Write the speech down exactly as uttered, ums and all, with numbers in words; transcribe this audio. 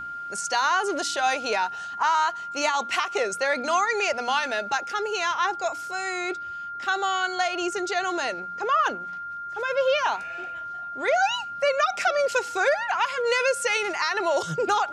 The stars of the show here are the alpacas. They're ignoring me at the moment, but come here, I've got food. Come on, ladies and gentlemen. Come on, come over here. Really? They're not coming for food? I have never seen an animal not